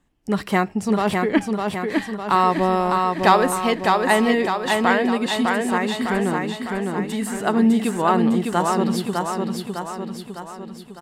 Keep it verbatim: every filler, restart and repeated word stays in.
Nach Kärnten zum, nach Beispiel. Kärnten zum Beispiel. Kärnten zum Beispiel. Aber, aber ich glaube, es hätte eine, eine spannende Geschichte sein können. können. Und dieses aber nie geworden. Und das war das, das war das, das war das, das war das.